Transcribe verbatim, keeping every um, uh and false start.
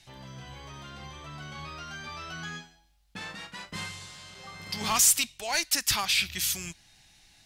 Du hast die Beutetasche gefunden.